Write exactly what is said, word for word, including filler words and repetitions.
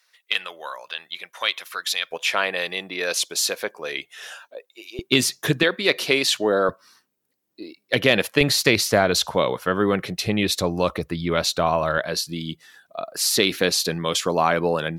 in the world, and you can point to, for example, China and India specifically, is could there be a case where, again, if things stay status quo, if everyone continues to look at the U S dollar as the uh, safest and most reliable and